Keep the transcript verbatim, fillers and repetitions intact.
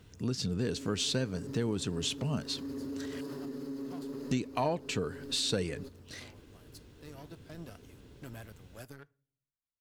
Listen to this, verse seven, there was a response. The altar said, they all depend on you, no matter the weather,